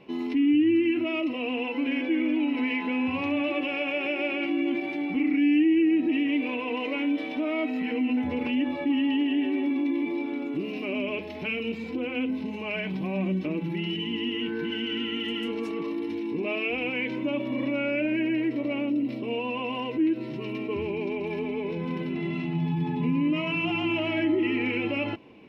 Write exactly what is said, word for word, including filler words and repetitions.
See the lovely dewy garden, breathing orange perfumed greeting. Not can set my heart a-beating like the fragrance of its love.